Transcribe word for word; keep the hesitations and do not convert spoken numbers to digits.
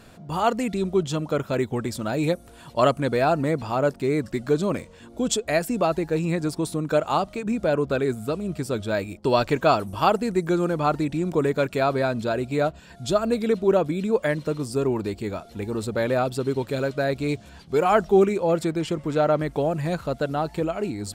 भारतीय टीम को जमकर खरी खोटी सुनाई है और अपने बयान में भारत के दिग्गजों ने कुछ ऐसी बातें कही हैं जिसको सुनकर आपके भी पैरों तले जमीन खिसक जाएगी। तो आखिरकार भारतीय दिग्गजों ने भारतीय टीम को लेकर क्या बयान जारी किया, जानने के लिए पूरा वीडियो एंड तक जरूर देखिएगा। लेकिन उससे पहले आप सभी को क्या लगता है कि विराट कोहली और चेतेश्वर पुजारा में कौन है खतरनाक खिलाड़ी?